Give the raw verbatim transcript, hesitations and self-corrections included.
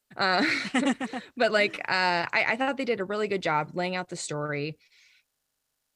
Uh, but like, uh, I, I thought they did a really good job laying out the story.